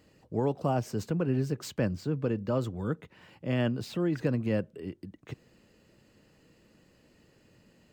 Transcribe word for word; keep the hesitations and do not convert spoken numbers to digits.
World-class system, but it is expensive, but it does work. And Surrey's going to get